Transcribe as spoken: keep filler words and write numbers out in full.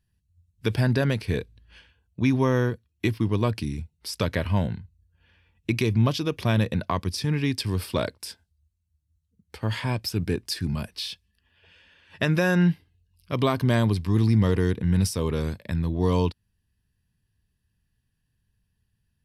The pandemic hit. We were, if we were lucky, stuck at home. It gave much of the planet an opportunity to reflect. Perhaps a bit too much. And then, a black man was brutally murdered in Minnesota, and the world